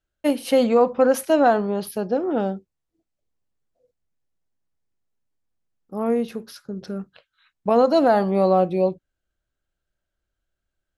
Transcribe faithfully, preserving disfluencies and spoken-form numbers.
E, Şey yol parası da vermiyorsa değil mi? Ay çok sıkıntı. Bana da vermiyorlar yol.